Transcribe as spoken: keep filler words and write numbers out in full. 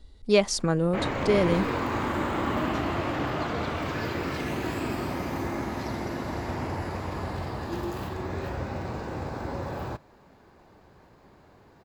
Yes, my lord, dearly.